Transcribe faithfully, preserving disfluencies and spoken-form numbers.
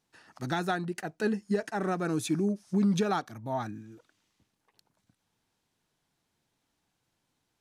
በጋዛ እንዲቀጥል የቀረበ ነው ሲሉ ውንጀላ አቅርበዋል።